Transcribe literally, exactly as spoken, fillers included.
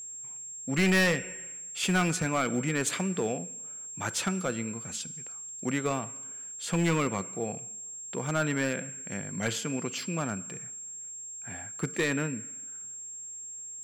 우리네 신앙생활, 우리네 삶도 마찬가지인 것 같습니다. 우리가 성령을 받고 또 하나님의 말씀으로 충만한 때, 그때에는